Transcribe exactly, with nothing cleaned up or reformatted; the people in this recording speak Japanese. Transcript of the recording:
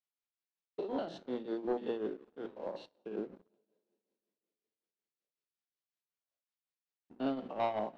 どんな仕組みで動いているかは知ってる？なんか、